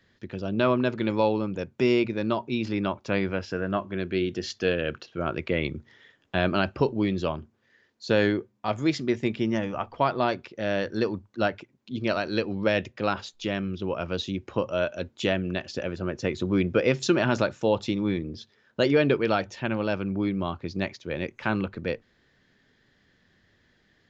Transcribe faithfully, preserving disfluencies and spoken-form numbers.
because I know I'm never going to roll them. They're big, they're not easily knocked over, so they're not going to be disturbed throughout the game. Um, and I put wounds on. So I've recently been thinking, you know, I quite like uh, little, like you can get like little red glass gems or whatever. So you put a, a gem next to every time it takes a wound. But if something has like fourteen wounds, like you end up with like ten or eleven wound markers next to it, and it can look a bit